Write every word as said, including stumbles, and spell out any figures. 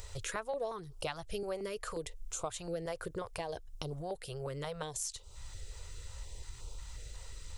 They travelled on, galloping when they could, trotting when they could not gallop, and walking when they must.